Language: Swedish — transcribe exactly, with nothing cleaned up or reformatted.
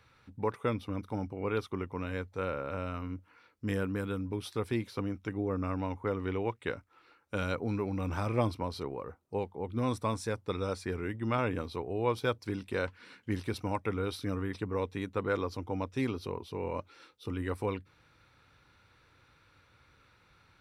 bortskämt som jag inte kommer på vad det skulle kunna heta, eh, med, med en busstrafik som inte går när man själv vill åka. Eh, under, under en herrans massa år. Och, och någonstans sätter det där sig i ryggmärgen. Så oavsett vilka, vilka smarta lösningar och vilka bra tidtabeller som kommer till så, så, så ligger folk